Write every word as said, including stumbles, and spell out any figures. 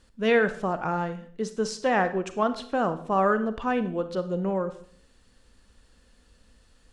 There, thought I, is the stag which once fell far in the pine woods of the north.